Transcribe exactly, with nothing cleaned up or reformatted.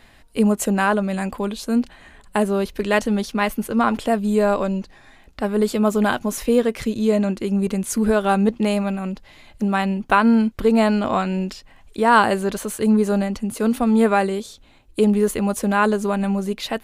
emotional und melancholisch sind. Also ich begleite mich meistens immer am Klavier und da will ich immer so eine Atmosphäre kreieren und irgendwie den Zuhörer mitnehmen und in meinen Bann bringen. Und ja, also das ist irgendwie so eine Intention von mir, weil ich eben dieses Emotionale so an der Musik schätze.